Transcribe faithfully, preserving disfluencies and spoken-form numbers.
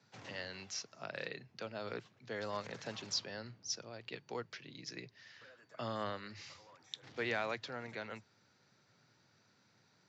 and I don't have a very long attention span, so I get bored pretty easy. Um, but yeah, I like to run and gun.